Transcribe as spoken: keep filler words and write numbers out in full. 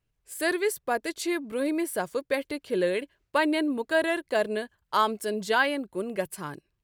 سروسہِ پتہٕ چھِ برٛونٛہمہِ صفہٕ پٮ۪ٹھٕ کھلٲڑۍ پننٮ۪ن مقرر کرنہٕ آمژن جاین کُن گژھان۔